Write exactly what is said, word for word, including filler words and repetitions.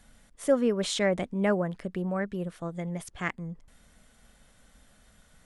Sylvia was sure that no one could be more beautiful than Miss Patton.